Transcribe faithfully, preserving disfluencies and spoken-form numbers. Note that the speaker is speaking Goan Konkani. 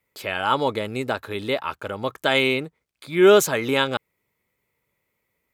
खेळा मोग्यांनी दाखयल्ले आक्रमकतायेन किळस हाडली आंगार.